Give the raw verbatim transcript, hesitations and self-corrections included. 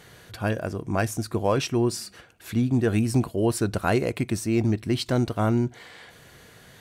Teil, also meistens geräuschlos, fliegende, riesengroße Dreiecke gesehen mit Lichtern dran.